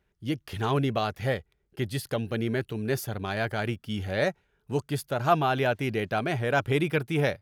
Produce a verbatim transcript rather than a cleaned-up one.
یہ گھناؤنی بات ہے کہ جس کمپنی میں تم نے سرمایہ کاری کی ہے وہ کس طرح مالیاتی ڈیٹا میں ہیرا پھیری کرتی ہے۔